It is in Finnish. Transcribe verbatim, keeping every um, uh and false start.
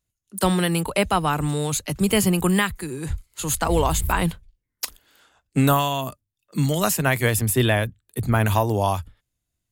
tommonen niinku epävarmuus, että miten se niinku näkyy susta ulospäin? No, mulla se näkyy esimerkiksi silleen, että mä en halua